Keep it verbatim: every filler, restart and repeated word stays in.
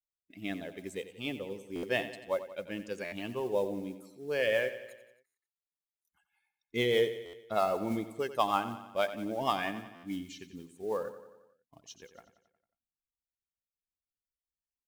handler because it handles the event. What event does it handle? Well, when we click it, uh, when we click on button one, we should move forward. Oh, I should hit run.